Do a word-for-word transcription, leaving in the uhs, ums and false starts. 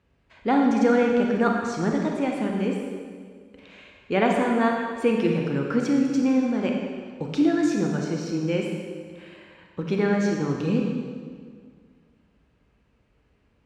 ラウンジ常連客の島田克也さんです。屋良さんはせんきゅうひゃくろくじゅういちねん生まれ、沖縄市のご出身です。沖縄市の芸